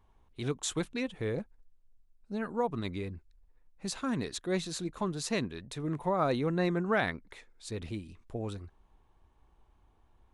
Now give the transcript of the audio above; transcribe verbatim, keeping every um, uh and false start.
He looked swiftly at her, then at Robin again. "His Highness graciously condescended to inquire your name and rank," said he, pausing.